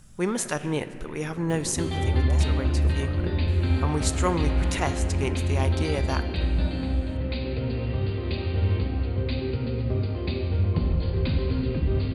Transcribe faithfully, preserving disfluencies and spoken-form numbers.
We must admit that we have no sympathy with this point of view, and we strongly protest against the idea that